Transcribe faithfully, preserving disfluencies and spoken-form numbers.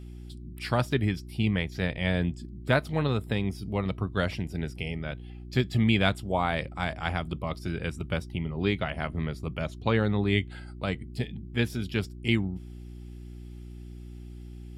trusted his teammates, and that's one of the things, one of the progressions in his game that to, to me, that's why I, I have the Bucks as, as the best team in the league. I have him as the best player in the league. Like, to, this is just a